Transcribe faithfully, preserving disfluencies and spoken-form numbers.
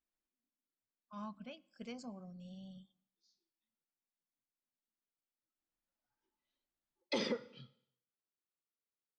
아, 그래? 그래서 그러네.